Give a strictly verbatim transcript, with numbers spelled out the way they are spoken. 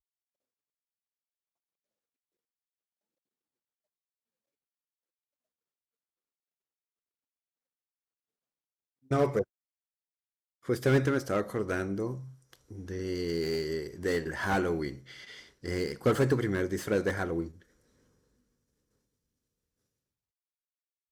No, pues justamente me estaba acordando de del Halloween. Eh, ¿cuál fue tu primer disfraz de Halloween?